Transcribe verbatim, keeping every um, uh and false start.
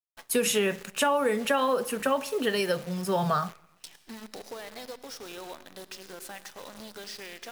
就是招人招就招聘之类的工作吗？嗯，不会，那个不属于我们的职责范畴，那个是招